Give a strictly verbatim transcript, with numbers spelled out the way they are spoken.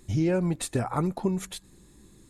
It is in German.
her mit der Ankunft